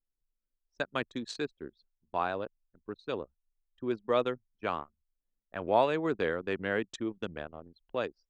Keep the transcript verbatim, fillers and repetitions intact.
sent my two sisters, Violet and Priscilla, to his brother John, and while they were there, they married two of the men on his place.